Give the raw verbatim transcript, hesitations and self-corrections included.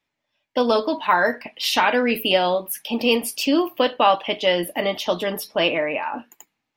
The local park, Shottery Fields, contains two football pitches and a children's play area.